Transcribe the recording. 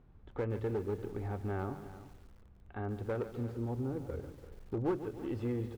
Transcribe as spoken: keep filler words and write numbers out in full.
grenadilla wood that we have now and developed into the modern oboe. The wood that is used